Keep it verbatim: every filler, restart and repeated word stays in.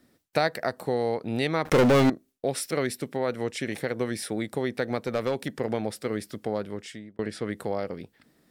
tak ako nemá problém ostro vystupovať voči Richardovi Sulíkovi, tak má teda veľký problém ostro vystupovať voči Borisovi Kollárovi.